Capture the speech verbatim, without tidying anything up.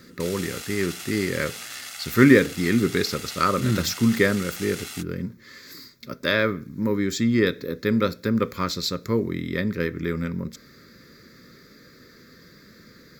dårligere. Det er jo, det er, selvfølgelig er det de elleve bedste, der starter, men mm. der skulle gerne være flere, der byder ind. Og der må vi jo sige, at, at dem, der, dem, der presser sig på i angrebet, Lionel Montano,